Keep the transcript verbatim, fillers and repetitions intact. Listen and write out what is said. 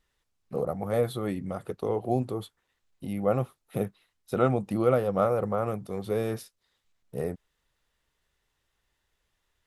logramos eso y más que todo juntos. Y bueno, ese era el motivo de la llamada, hermano. Entonces, eh,